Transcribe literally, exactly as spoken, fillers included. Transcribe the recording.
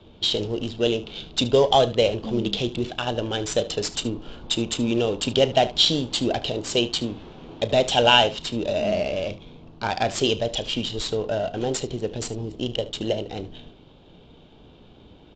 who is willing to go out there and communicate with other mindsetters to, to, to you know, to get that key to, I can say, to a better life, to uh, I'd say a better future. So uh, a mindset is a person who is eager to learn and